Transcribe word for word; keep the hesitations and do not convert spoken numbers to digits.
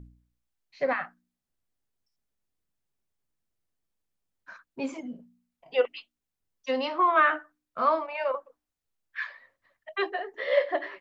是吧？你是九零九零后吗？哦，没有，